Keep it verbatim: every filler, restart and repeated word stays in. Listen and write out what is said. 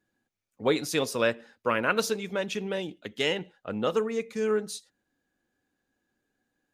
Wait and see on Soler. Brian Anderson, you've mentioned me. Again, another reoccurrence.